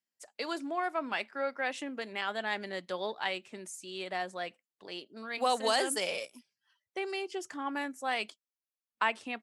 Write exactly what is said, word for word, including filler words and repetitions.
it was more of a microaggression, but now that I'm an adult, I can see it as like blatant racism. What was it? They made just comments like, I can't